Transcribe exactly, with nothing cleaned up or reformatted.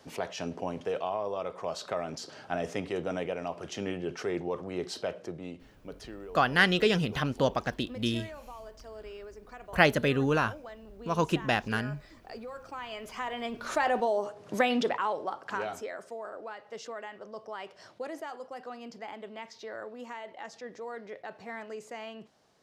inflection point. There are a lot of cross currents, and I think you're going to get an opportunity to trade what we expect to be material. ก่อนหน้านี้ก็ยังเห็นทำตัวปกติดีใครจะไปรู้ล่ะว่าเขาคิดแบบนั้น Your clients had an incredible range of outcomes yeah. here for what the short end would look like. What does that look like going into the end of next year? We had Esther George apparently saying